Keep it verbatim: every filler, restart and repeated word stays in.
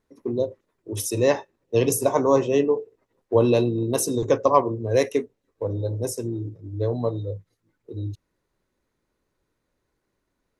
كلها. والسلاح ده غير السلاح اللي هو شايله، ولا الناس اللي كانت طالعه بالمراكب، ولا الناس اللي هم ال-